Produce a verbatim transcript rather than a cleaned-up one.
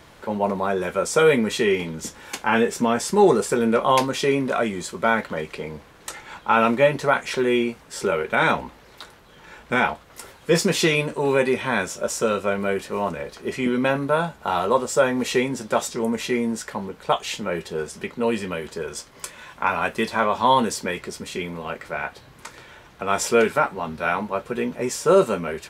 on one of my leather sewing machines, and it's my smaller cylinder arm machine that I use for bag making, and I'm going to actually slow it down. Now, this machine already has a servo motor on it. If you remember, uh, a lot of sewing machines, industrial machines, come with clutch motors, big noisy motors, and I did have a harness maker's machine like that, and I slowed that one down by putting a servo motor